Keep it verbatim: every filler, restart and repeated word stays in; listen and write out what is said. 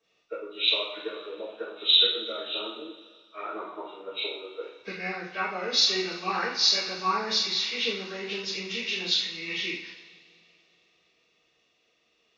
that would decide to go into lockdown for seven days only, uh, and I'm confident that's all we'll do. The Mayor of Dubbo, Stephen Light, said the virus is hitting the region's Indigenous community.